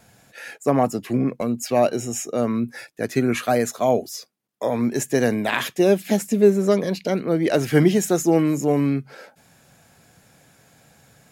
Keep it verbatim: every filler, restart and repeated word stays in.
Sommer zu tun. Und zwar ist es ähm, der Titel Schrei ist raus. Um, ist der denn nach der Festivalsaison entstanden oder wie? Also für mich ist das so ein, so ein